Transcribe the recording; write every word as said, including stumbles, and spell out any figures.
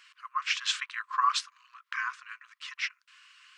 I watched his figure cross the moonlit path and enter the kitchen.